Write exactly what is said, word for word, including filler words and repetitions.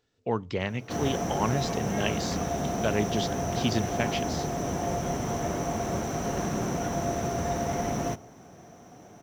organically honest and nice that I just he's infectious.